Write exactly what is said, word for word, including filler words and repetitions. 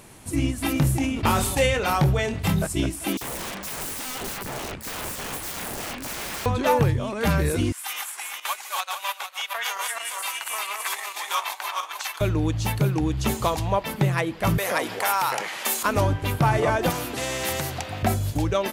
See, see, see, a sailor went see, see. Joey, oh, there she is. Luchi, Luchi, come up, me hike, me hike. I know the fire down there. Who don't